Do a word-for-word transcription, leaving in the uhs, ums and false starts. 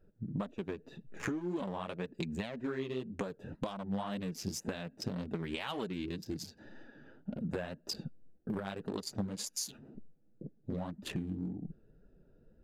much of it true, a lot of it exaggerated, but bottom line is is that uh, the reality is is uh, that radical Islamists want to